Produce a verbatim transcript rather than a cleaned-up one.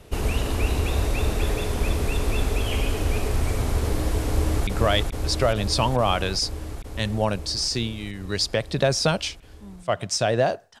Great Australian songwriters and wanted to see you respected as such, mm. if I could say that.